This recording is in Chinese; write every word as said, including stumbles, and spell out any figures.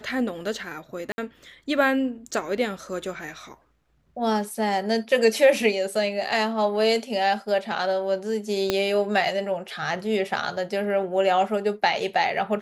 太浓的茶会，但一般早一点喝就还好。哇塞，那这个确实也算一个爱好，我也挺爱喝茶的，我自己也有买那种茶具啥的，就是无聊时候就摆一摆，然后